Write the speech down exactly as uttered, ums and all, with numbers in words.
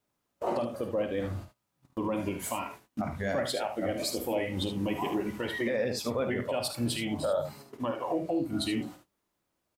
dunk the bread in the rendered fat, okay. press it up against okay. the flames and make it really crispy. Yeah, it's We've just consumed, uh, all, all consumed,